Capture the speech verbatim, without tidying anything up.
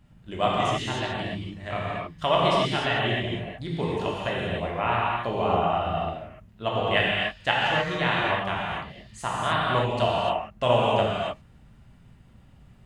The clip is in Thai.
หรือว่า precision landing นะครับคำว่า precision landing ญี่ปุ่นเขาเคลมไว้ว่าตัวระบบเนี้ยจะช่วยให้ยานอวกาศสามารถลงจอดตรงกับ